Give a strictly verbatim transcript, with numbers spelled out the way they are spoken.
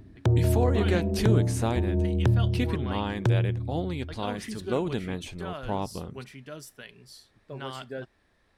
Before you get too excited, keep in mind that it only applies to low-dimensional problems. When she does things, not